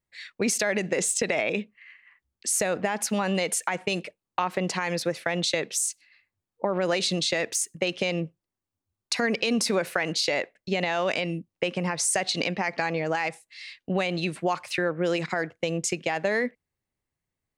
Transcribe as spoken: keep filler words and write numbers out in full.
we started this today. So that's one that's, I think, oftentimes with friendships or relationships, they can turn into a friendship, you know, and they can have such an impact on your life when you've walked through a really hard thing together.